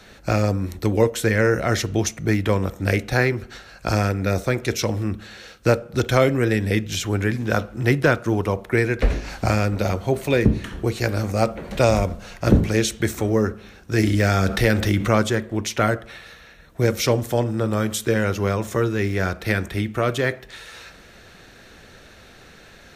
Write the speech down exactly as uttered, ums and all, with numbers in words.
Um, the works there are supposed to be done at night time, and I think it's something that the town really needs. We really that, need that road upgraded, and uh, hopefully we can have that um, in place before the uh, T N T project would start. We have some funding announced there as well for the uh, T N T project.